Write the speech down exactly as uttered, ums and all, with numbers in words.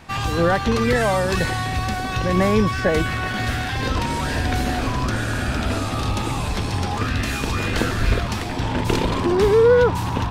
Wrecking Yard, the namesake.